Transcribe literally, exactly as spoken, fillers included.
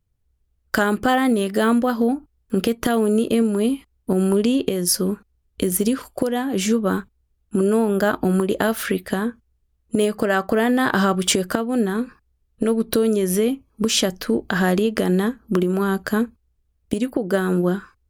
Kampala negambwaho nk'etawuni emwe omuri ezo eziri kukura juba munonga omuri Africa, nekurakurana aha bucweka buna n'obutonyeze bushatu ahari igana buri mwaka, biri kugambwa